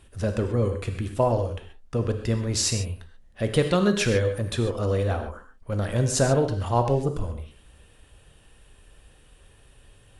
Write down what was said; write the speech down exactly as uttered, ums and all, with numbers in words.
that the road could be followed, though but dimly seen. I kept on the trail until a late hour, when I unsaddled and hobbled the pony.